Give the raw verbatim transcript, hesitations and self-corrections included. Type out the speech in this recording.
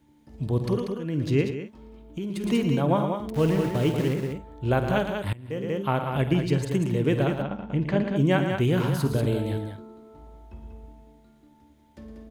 ᱵᱚᱛᱚᱨᱚᱜ ᱠᱟᱹᱱᱟᱹᱧ ᱡᱮ ᱤᱧ ᱡᱩᱫᱤ ᱱᱟᱣᱟ ᱯᱷᱚᱞᱮᱱ ᱵᱟᱭᱤᱠ ᱨᱮ ᱞᱟᱛᱟᱨ ᱦᱮᱱᱰᱮᱞ ᱟᱨ ᱟᱹᱰᱤ ᱡᱟᱹᱥᱛᱤᱧ ᱞᱮᱵᱮᱫᱟ ᱮᱱᱠᱷᱟᱱ ᱤᱧᱟᱹᱜ ᱫᱮᱭᱟ ᱦᱟᱹᱥᱩ ᱫᱟᱲᱮᱭᱟᱹᱧᱟ ᱾